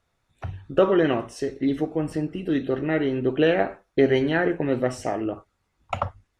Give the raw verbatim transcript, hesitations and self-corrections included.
Dopo le nozze, gli fu consentito di tornare in Doclea e regnare come vassallo.